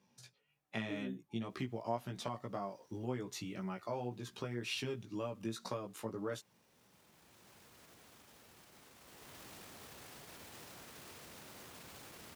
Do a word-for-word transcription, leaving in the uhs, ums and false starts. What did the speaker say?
And, mm-hmm. you know, people often talk about loyalty and like, oh, this player should love this club for the rest.